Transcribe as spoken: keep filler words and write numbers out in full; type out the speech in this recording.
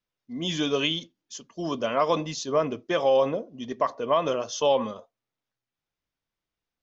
Misedry se trouve dans l'arrondissement de Péronne du département de la Somme.